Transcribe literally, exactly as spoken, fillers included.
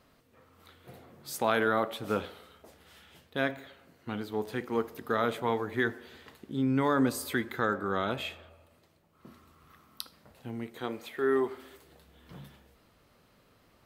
slider out to the deck. Might as well take a look at the garage while we're here. Enormous three-car garage. Then we come through